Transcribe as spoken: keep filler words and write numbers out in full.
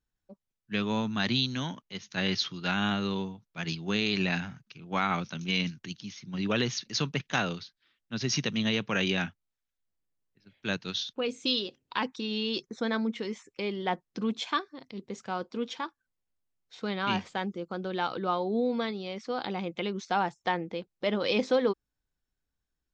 Luego marino está el sudado, parihuela, que wow, también riquísimo. Igual es, son pescados. No sé si también haya por allá esos platos. Pues sí, aquí suena mucho, es eh, la trucha, el pescado trucha, suena Sí. bastante. Cuando la- lo ahuman y eso, a la gente le gusta bastante, pero eso lo